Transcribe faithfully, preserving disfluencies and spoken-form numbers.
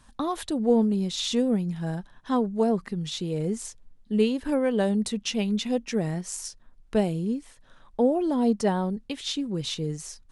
After warmly assuring her how welcome she is, leave her alone to change her dress, bathe, or lie down if she wishes.